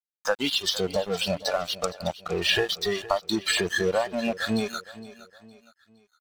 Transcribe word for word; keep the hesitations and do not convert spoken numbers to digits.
Количество дорожно-транспортных происшествий, погибших и раненых в них